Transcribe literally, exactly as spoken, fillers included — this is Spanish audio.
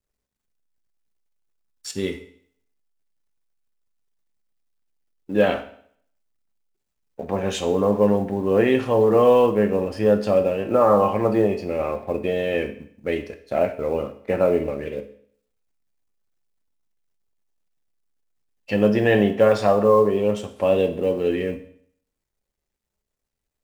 Sí, ya. Pues eso, uno con un puto hijo, bro, que conocía al chaval también. No, a lo mejor no tiene diecinueve, a lo mejor tiene veinte, ¿sabes? Pero bueno, que es la misma mierda. Que no tiene ni casa, bro, que viven sus padres, bro, pero bien.